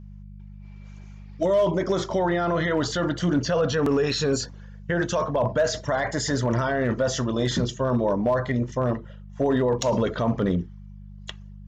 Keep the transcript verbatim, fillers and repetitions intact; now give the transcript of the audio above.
World, Nicholas Coriano here with Servitude Intelligent Relations, here to talk about best practices when hiring an investor relations firm or a marketing firm for your public company.